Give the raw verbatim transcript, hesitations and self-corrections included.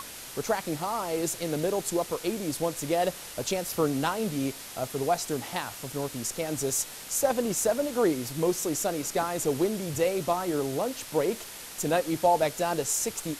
We're tracking highs in the middle to upper eighties once again. A chance for ninety uh, for the western half of northeast Kansas. seventy-seven degrees, mostly sunny skies, a windy day by your lunch break. Tonight we fall back down to sixty-eight.